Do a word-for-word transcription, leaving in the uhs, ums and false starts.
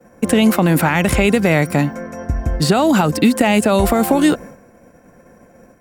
verbetering van hun vaardigheden werken. Zo houdt u tijd over voor uw